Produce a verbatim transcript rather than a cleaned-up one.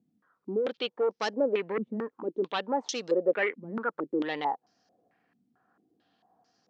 மூர்த்திக்கு பத்ம விபூஷன் மற்றும் பத்மஸ்ரீ விருதுகள் வழங்கப்பட்டுள்ளன.